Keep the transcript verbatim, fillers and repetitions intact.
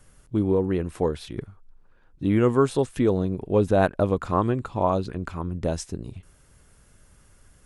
we will reinforce you. The universal feeling was that of a common cause and common destiny.